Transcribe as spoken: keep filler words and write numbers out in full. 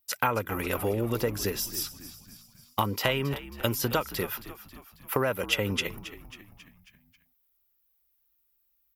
allegory of all that exists, untamed and seductive, forever changing.